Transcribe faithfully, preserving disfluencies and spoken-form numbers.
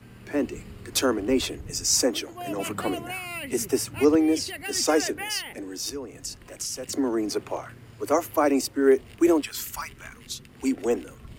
Pending, determination is essential in overcoming them. It's this willingness, decisiveness, and resilience that sets Marines apart. With our fighting spirit, we don't just fight battles, we win them.